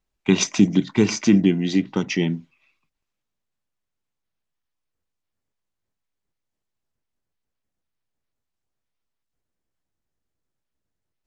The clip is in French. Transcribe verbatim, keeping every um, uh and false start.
Quel style de, quel style de musique toi tu aimes?